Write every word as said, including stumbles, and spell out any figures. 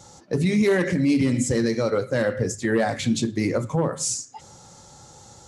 If you hear a comedian say they go to a therapist, your reaction should be, of course.